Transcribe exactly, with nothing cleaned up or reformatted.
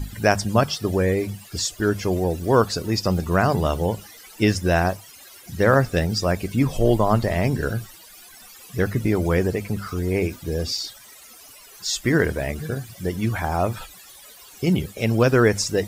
that's much the way the spiritual world works, at least on the ground level, is that there are things like if you hold on to anger, there could be a way that it can create this spirit of anger that you have in you. And whether it's that